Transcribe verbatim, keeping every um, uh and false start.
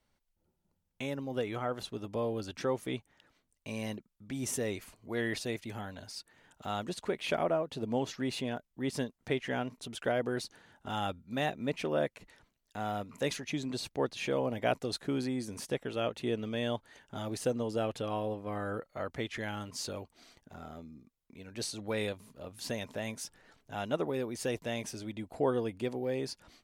animal that you harvest with a bow as a trophy. And be safe. Wear your safety harness. Um, just a quick shout out to the most recent, recent Patreon subscribers. Uh, Matt Michalek, um, thanks for choosing to support the show. And I got those koozies and stickers out to you in the mail. Uh, we send those out to all of our, our Patreons. So, um, you know, just as a way of, of saying thanks. Uh, another way that we say thanks is we do quarterly giveaways.